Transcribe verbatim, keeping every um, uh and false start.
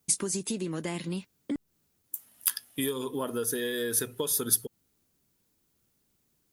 Dispositivi moderni? Io, guarda, se, se posso rispondere.